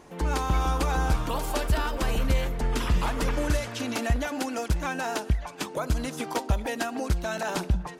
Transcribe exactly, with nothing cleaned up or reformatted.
Kofota waine Anibule chini na nyamulo tala Wanunifiko kambe na mutala